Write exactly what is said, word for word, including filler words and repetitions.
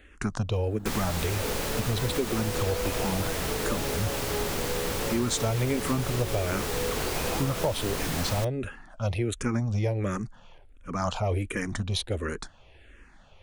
at the door with the brandy, because Mister Glenthorpe had come. He was standing in front of the fire with a fossil in his hand, and he was telling the young man about how he came to discover it.